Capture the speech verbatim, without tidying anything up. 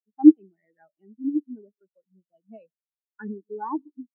something wears out. And somebody from the Whisper Court was like, hey, I'm glad that you